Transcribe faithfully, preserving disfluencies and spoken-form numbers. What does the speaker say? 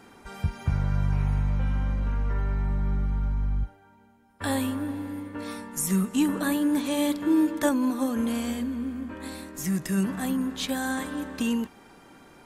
Anh dù yêu anh hết tâm hồn em, dù thương anh trái tim